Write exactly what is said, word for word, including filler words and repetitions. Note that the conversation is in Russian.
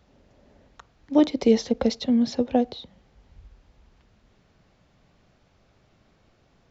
будет если костюмы собрать